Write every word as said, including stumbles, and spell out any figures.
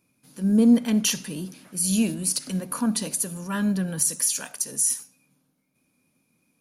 The min entropy is used in the context of randomness extractors.